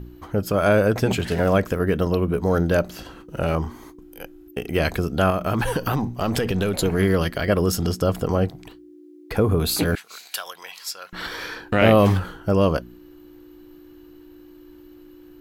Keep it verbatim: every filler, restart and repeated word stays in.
It's uh, it's interesting. I like that we're getting a little bit more in depth. Um, yeah, because now I'm I'm I'm taking notes over here. Like I got to listen to stuff that my co-hosts are telling me. So, right. Um, I love it.